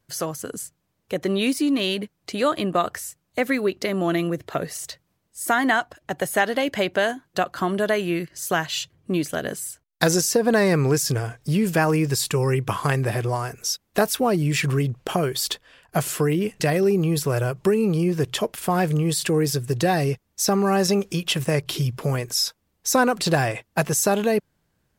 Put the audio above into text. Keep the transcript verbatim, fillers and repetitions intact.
sources. Get the news you need to your inbox every weekday morning with Post. Sign up at the saturday paper dot com dot a u slash newsletters. As a seven a m listener, you value the story behind the headlines. That's why you should read Post, a free daily newsletter bringing you the top five news stories of the day, summarising each of their key points. Sign up today at the Saturday